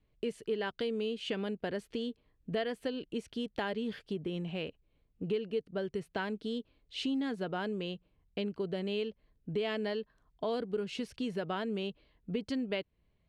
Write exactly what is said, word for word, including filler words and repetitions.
اس علاقے میں شمن پرستی دراصل اس کی تاریخ کی دین ہے گلگت بلتستان کی شینا زبان میں انکودنیل، دیانل اور بروشسکی زبان میں بٹن بیک